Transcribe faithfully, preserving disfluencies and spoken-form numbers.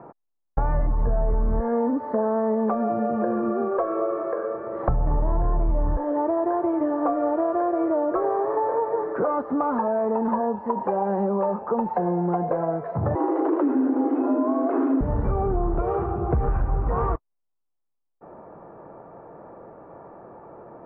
Cross my heart and hope to die. Welcome to my dark side.